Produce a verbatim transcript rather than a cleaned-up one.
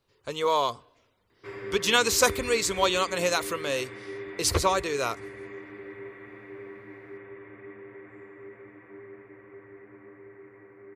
And you are. But do you know the second reason why you're not going to hear that from me is because I do that.